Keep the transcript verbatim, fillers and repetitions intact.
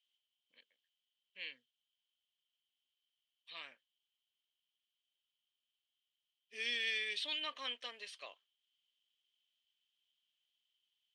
うん。はい。ええ、そんな簡単ですか？